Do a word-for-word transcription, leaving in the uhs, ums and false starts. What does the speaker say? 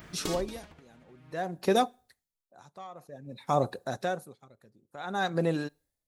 شويه يعني قدام كده، هتعرف يعني الحركه، هتعرف الحركه دي. فانا من